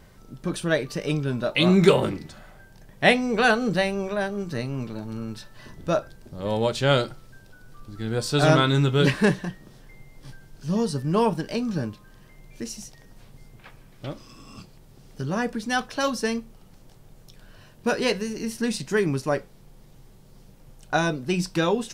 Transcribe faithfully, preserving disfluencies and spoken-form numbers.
Books related to England. Up England. England, England, England. But... Oh, watch out. There's going to be a scissor um, man in the book. Laws of Northern England. This is... Oh. The library's now closing. But yeah, this, this lucid dream was like... Um, these girls